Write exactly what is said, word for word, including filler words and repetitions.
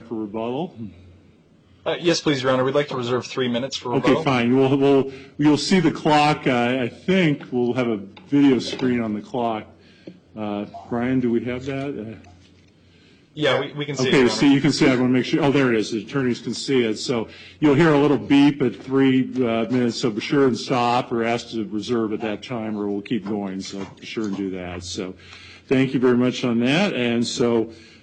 For rebuttal. Uh, yes, please, Your Honor. We'd like to reserve three minutes for rebuttal. Okay, fine. We'll, we'll, you'll see the clock. Uh, I think we'll have a video screen on the clock. Uh, Brian, do we have that? Uh, yeah, we, we can see okay, it. Okay, see, you can see it. I want to make sure. Oh, there it is. The attorneys can see it. So you'll hear a little beep at three uh, minutes. So be sure and stop or ask to reserve at that time, or we'll keep going. So be sure and do that. So thank you very much on that. And so.